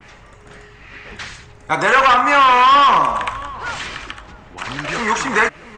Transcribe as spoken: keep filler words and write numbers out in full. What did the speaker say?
야 내려가 한 명. 욕심 내.